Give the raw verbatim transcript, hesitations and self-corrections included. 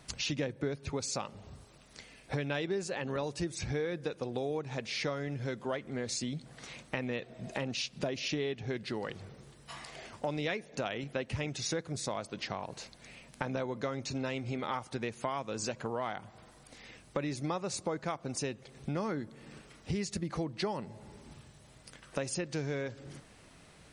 she gave birth to a son. Her neighbours and relatives heard that the Lord had shown her great mercy, and that and sh- they shared her joy. On the eighth day, they came to circumcise the child, and they were going to name him after their father, Zechariah. But his mother spoke up and said, "No, he is to be called John." They said to her,